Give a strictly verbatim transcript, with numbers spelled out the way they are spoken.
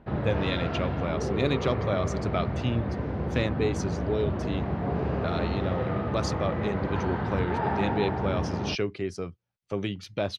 than the N H L playoffs. In the N H L playoffs, it's about teams, fan bases, loyalty, uh, you know, less about individual players. But the N B A playoffs is a showcase of the league's best